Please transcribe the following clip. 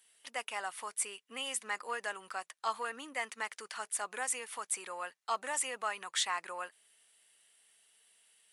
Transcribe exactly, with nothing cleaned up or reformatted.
Érdekel a foci, nézd meg oldalunkat, ahol mindent megtudhatsz a brazil fociról, a brazil bajnokságról.